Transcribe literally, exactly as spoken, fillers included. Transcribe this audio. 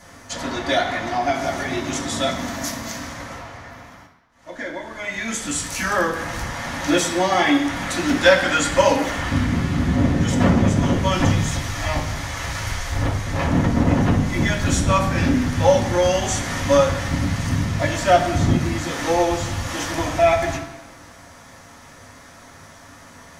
to the deck, and I'll have that ready in just a second. Okay, what we're going to use to secure this line to the deck of this boat, just one of those little bungees. Now, you get this stuff in bulk rolls, but I just happen to see these at Lowe's, just a little package.